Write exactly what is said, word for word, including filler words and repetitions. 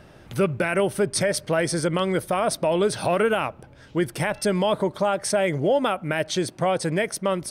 The battle for test places among the fast bowlers hotted up, with captain Michael Clarke saying warm-up matches prior to next month's